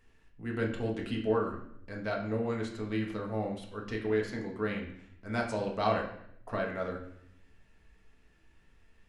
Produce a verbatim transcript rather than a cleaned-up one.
We've been told to keep order, and that no one is to leave their homes or take away a single grain, and that's all about it, cried another.